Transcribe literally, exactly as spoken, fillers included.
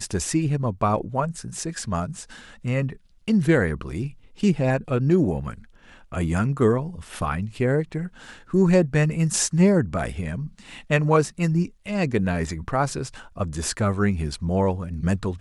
to see him about once in six months, and invariably he had a new woman, a young girl of fine character, who had been ensnared by him and was in the agonizing process of discovering his moral and mental